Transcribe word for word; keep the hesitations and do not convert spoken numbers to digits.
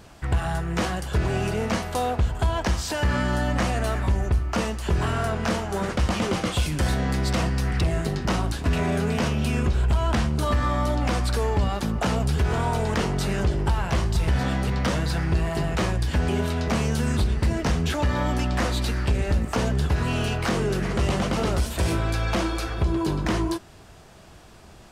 I'm not waiting for a sign, and I'm hoping I'm the one you choose. Step down, I'll carry you along. Let's go off alone until I tell. It doesn't matter if we lose control, because together we could never fail.